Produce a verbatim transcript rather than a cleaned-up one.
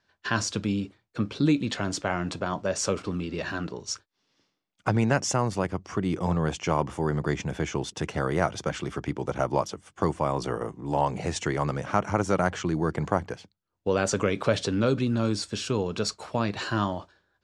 has to be completely transparent about their social media handles. I mean, that sounds like a pretty onerous job for immigration officials to carry out, especially for people that have lots of profiles or a long history on them. How, how does that actually work in practice? Well, that's a great question. Nobody knows for sure just quite how